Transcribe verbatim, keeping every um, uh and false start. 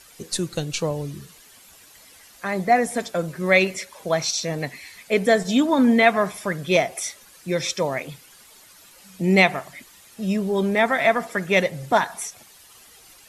to control you? I, that is such a great question. It does. You will never forget your story. Never. You will never, ever forget it. But